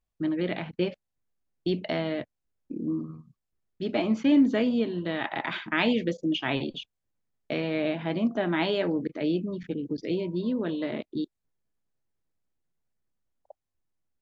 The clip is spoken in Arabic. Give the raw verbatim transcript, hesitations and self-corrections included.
من غير أهداف بيبقى بيبقى إنسان زي عايش بس مش عايش. هل أنت معايا وبتأيدني في الجزئية دي ولا إيه؟